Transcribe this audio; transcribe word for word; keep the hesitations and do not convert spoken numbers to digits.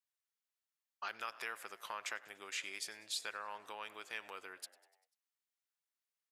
I'm not there for the contract negotiations that are ongoing with him, whether it's